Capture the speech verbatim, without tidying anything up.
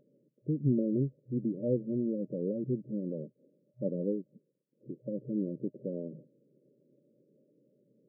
Certain moments he beheld him like a lighted candle, at others he felt him like a cloud.